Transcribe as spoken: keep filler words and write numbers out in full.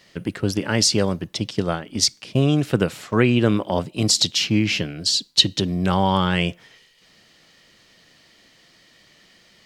because the A C L in particular is keen for the freedom of institutions to deny